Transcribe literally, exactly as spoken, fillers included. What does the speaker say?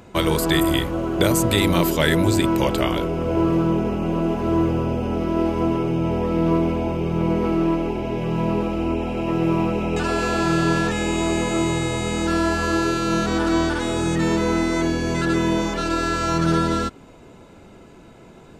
Los punkt de, das gamerfreie Musikportal.